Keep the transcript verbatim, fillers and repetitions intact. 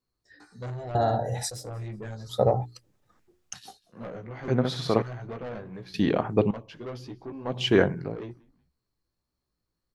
ده إحساس رهيب يعني بصراحة. الواحد نفسه الصراحة يحضرها، يعني نفسي أحضر ماتش كده، بس يكون ماتش يعني لو إيه